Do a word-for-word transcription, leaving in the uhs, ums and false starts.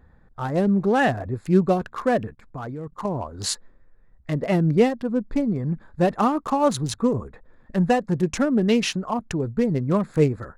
I am glad if you got credit by your cause, and am yet of opinion that our cause was good, and that the determination ought to have been in your favor.